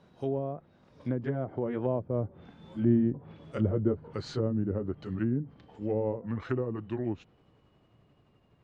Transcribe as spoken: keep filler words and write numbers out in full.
هو نجاح وإضافة للهدف السامي لهذا التمرين، ومن خلال الدروس